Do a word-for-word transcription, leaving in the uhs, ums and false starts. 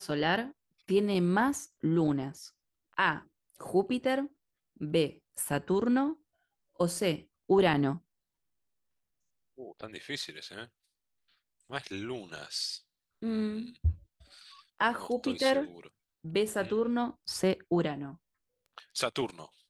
solar tiene más lunas? A, Júpiter, B, Saturno o C, Urano. Uh, tan difíciles, ¿eh? Más lunas. Mm. A, no Júpiter, B, Saturno, C, Urano. Saturno.